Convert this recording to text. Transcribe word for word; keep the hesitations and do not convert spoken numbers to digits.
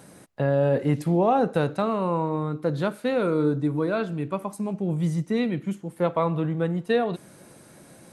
Euh, et toi, t'as, t'as, un- t'as déjà fait euh, des voyages, mais pas forcément pour visiter, mais plus pour faire par exemple de l'humanitaire?